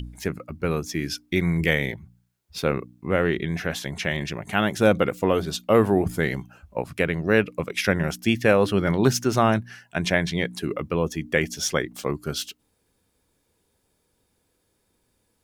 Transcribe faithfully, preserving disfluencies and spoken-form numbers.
abilities in game. So very interesting change in mechanics there, but it follows this overall theme of getting rid of extraneous details within list design and changing it to ability data slate focused.